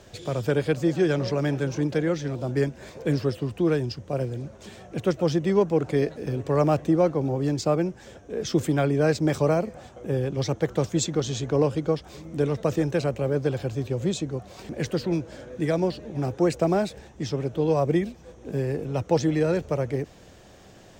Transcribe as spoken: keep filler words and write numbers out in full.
Para hacer ejercicio ya no solamente en su interior, sino también en su estructura y en sus paredes, ¿no? Esto es positivo porque el programa Activa, como bien saben, eh, su finalidad es mejorar eh, los aspectos físicos y psicológicos de los pacientes a través del ejercicio físico. Esto es un, digamos, una apuesta más y sobre todo abrir eh, las posibilidades para que